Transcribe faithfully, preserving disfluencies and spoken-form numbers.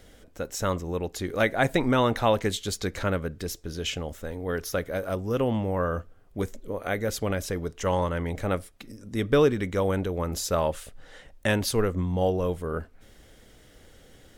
that sounds a little too, like, I think melancholic is just a kind of a dispositional thing where it's like a, a little more with, well, I guess when I say withdrawal, I mean kind of the ability to go into oneself and sort of mull over